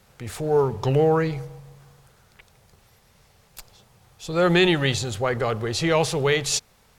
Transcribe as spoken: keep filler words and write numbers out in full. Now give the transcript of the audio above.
before glory. So there are many reasons why God waits. He also waits